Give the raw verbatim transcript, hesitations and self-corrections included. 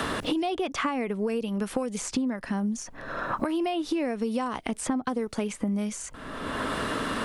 He may get tired of waiting before the steamer comes, or he may hear of a yacht at some other place than this.